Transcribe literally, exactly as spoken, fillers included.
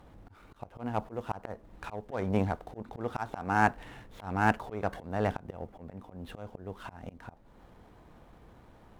ขอโทษนะครับคุณลูกค้าแต่เขาป่วยจริงๆครับคุณคุณลูกค้าสามารถสามารถคุยกับผมได้เลยครับเดี๋ยวผมเป็นคนช่วยคุณลูกค้าเองครับ